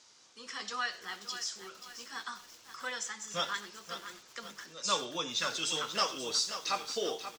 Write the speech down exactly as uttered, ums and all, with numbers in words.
你可能就会来不及出了。你可能啊亏了三四十趴，你就根本根本可能。那我问一下，就是说，那我他破